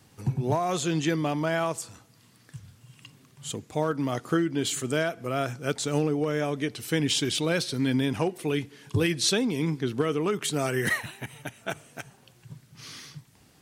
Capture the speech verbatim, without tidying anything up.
lozenge in my mouth, so pardon my crudeness for that, but I, that's the only way I'll get to finish this lesson and then hopefully lead singing because Brother Luke's not here.